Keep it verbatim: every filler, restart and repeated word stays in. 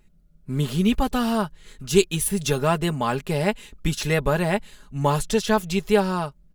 मिगी नेईं पता हा जे इस जगह दे मालकै पिछले ब'रै मास्टरशेफ जित्तेआ हा!